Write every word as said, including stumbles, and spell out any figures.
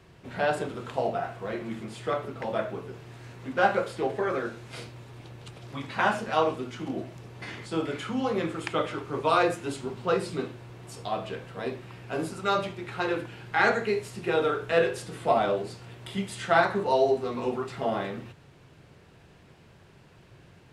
and pass into the callback, right? And we construct the callback with it. We back up still further. We pass it out of the tool. So the tooling infrastructure provides this replacements object, right? And this is an object that kind of aggregates together edits to files, keeps track of all of them over time,